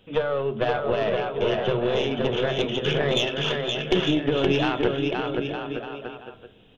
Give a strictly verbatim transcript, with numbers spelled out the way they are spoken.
Go that way. It's a way different experience if you go the opposite.